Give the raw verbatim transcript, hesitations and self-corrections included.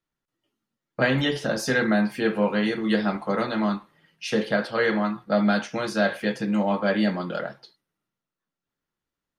و این یک تأثیر منفی واقعی روی همکارانمان، شرکت‌هایمان و مجموع ظرفیت نوآوریمان دارد.